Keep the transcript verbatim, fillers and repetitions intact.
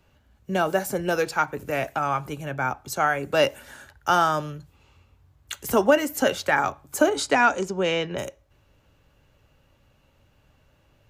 No, that's another topic that uh, I'm thinking about. Sorry. But um, so what is touched out? Touched out is when